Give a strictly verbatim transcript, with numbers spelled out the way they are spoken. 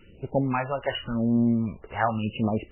e como mais uma questão realmente mais